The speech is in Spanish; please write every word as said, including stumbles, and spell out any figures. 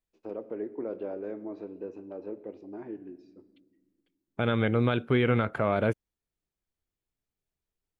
tercera película ya leemos el desenlace del personaje y listo. Para menos mal pudieron acabar así.